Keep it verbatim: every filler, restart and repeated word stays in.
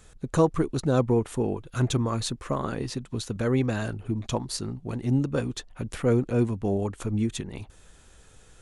The culprit was now brought forward, and to my surprise it was the very man whom Thompson, when in the boat, had thrown overboard for mutiny.